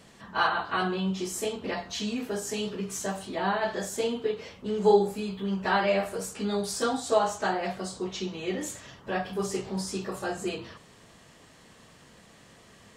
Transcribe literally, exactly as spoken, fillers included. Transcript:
a, a mente sempre ativa, sempre desafiada, sempre envolvido em tarefas que não são só as tarefas rotineiras, para que você consiga fazer